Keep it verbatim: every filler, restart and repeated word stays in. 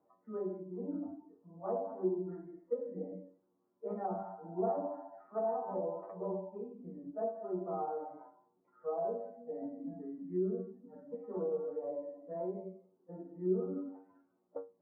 to a least likely recipient in a less traveled location, especially by Christ and the Jews, particularly, I should say, the Jews.